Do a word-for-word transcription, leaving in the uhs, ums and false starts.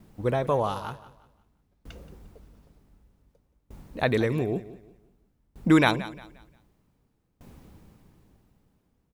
กูก็ได้ปะวะอ่ะเดี๋ยวเลี้ยงหมูดูหนัง